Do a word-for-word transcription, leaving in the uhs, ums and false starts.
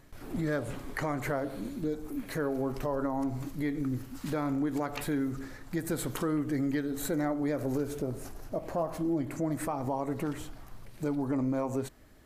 You have a contract that Carol worked hard on getting done. We'd like to get this approved and get it sent out. We have a list of approximately twenty-five auditors that we're going to mail this